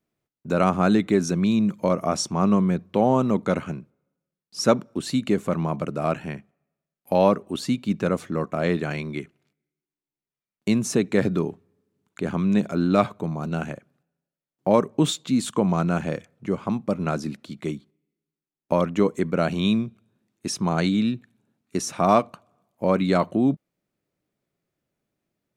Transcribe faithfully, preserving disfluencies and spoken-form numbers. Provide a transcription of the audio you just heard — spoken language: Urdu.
درا حال کہ زمین اور آسمانوں میں طوعاً و کرہن سب اسی کے فرما بردار ہیں اور اسی کی طرف لوٹائے جائیں گے۔ ان سے کہہ دو کہ ہم نے اللہ کو مانا ہے اور اس چیز کو مانا ہے جو ہم پر نازل کی گئی، اور جو ابراہیم، اسماعیل، اسحاق اور یعقوب